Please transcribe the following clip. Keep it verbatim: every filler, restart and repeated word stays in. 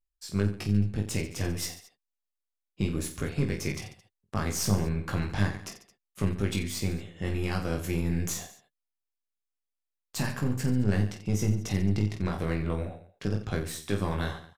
smoking potatoes. He was prohibited by solemn compact from producing any other viands. Tackleton led his intended mother-in-law to the post of honour,